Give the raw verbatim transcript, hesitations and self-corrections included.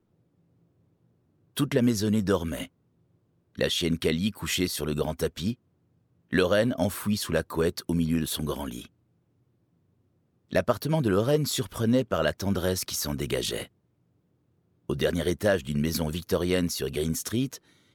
Toute la maisonnée dormait. La chienne Cali couchée sur le grand tapis, Lorraine enfouie sous la couette au milieu de son grand lit. L'appartement de Lorraine surprenait par la tendresse qui s'en dégageait. Au dernier étage d'une maison victorienne sur Green Street,